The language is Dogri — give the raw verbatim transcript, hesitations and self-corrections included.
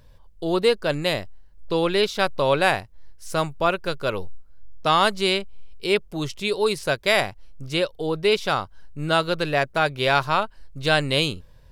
ओह्‌दे कन्नै तौले शा तौलै संपर्क करो तां जे एह् पुश्टी होई सकै जे ओह्‌दे शा नगद लैता गेआ हा जां नेईं।